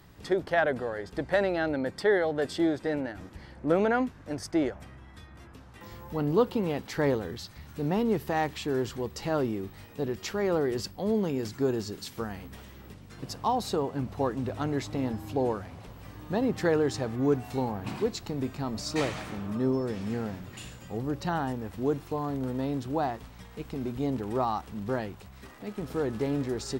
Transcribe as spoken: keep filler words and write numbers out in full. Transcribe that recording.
two categories, depending on the material that's used in them, aluminum and steel. When looking at trailers, the manufacturers will tell you that a trailer is only as good as its frame. It's also important to understand flooring. Many trailers have wood flooring, which can become slick from manure and urine. Over time, if wood flooring remains wet, it can begin to rot and break, making for a dangerous situation.